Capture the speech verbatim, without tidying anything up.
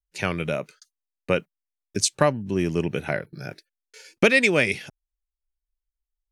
counted up, but it's probably a little bit higher than that. But anyway,